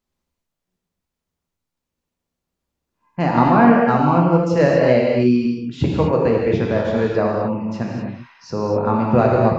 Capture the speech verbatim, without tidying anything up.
হ্যাঁ, আমার আমার হচ্ছে এ এই শিক্ষকতা এই পেশাটায় আসলে যাওয়ার কোনো ইচ্ছা নেই। সো আমি তো আগে ভাব